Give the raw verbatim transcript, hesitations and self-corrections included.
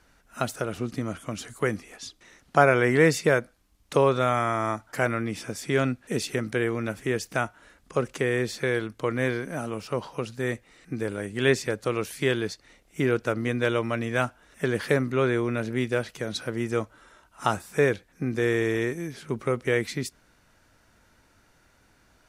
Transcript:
hasta las últimas consecuencias. Para la Iglesia, toda canonización es siempre una fiesta porque es el poner a los ojos de, de la Iglesia, a todos los fieles y también de la humanidad, el ejemplo de unas vidas que han sabido hacer de su propia existencia